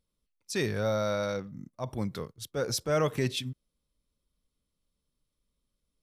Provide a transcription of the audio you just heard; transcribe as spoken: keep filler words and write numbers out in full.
Sì, ehm, appunto, spe spero che ci